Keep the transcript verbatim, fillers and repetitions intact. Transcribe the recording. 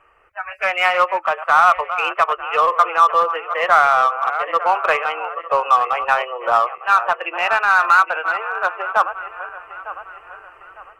Que venía yo por calzada, por quinta, porque yo he caminado todo tercera haciendo compras y no hay, no, no hay nada inundado. No, hasta primera nada más, pero no hay inundación tampoco.